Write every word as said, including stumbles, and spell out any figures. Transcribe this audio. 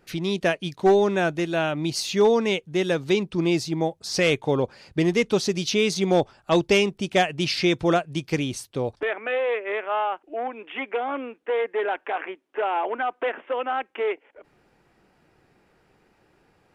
finita icona della missione del ventunesimo secolo. Benedetto sedicesimo, autentica discepola di Cristo. Per me era un gigante della carità, una persona che